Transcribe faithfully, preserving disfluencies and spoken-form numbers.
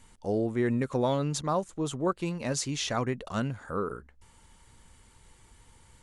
Olvir Nikolaon's mouth was working as he shouted unheard.